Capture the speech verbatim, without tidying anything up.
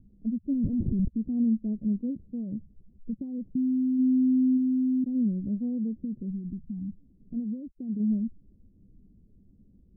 At the same instant, he found himself in a great forest, decided to plainly the horrible creature he had become, and a voice said to him,